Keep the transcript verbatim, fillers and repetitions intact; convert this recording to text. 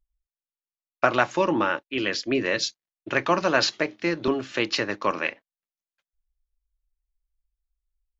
Per la forma i les mides, recorda l'aspecte d'un fetge de corder.